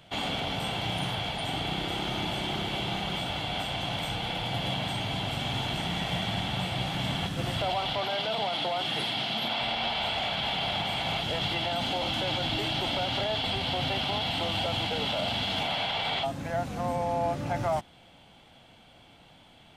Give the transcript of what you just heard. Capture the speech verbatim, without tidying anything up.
Inista one four niner, one twenty. Estina four seven six to Patriot, two seconds, Delta to Delta. Clear to take off.